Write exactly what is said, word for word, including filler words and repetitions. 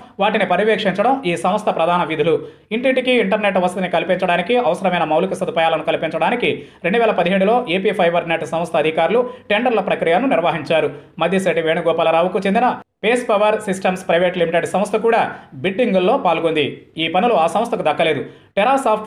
వాటిని పర్యవేక్షించడం ఈ సంస్థ ప్రధాన విధులు. ఇంటింటికి ఇంటర్నెట్ వసతిని కల్పించడానికి అవసరమైన మౌలిక సదుపాయాలను కల్పించడానికి రెండు వేల పదిహేడులో ఏపీ ఫైబర్ నెట్ సంస్థ అధికారులు టెండర్ల ప్రక్రియను నిర్వహించారు. మద్దిశెట్టి వేణుగోపాలరావుకు చెందిన face power systems private limited సంస్థ కూడా బిడ్డింగుల్లో పాల్గొంది. ఈ పనులు ఆ సంస్థకు దక్కలేదు. టెరాసాఫ్ట్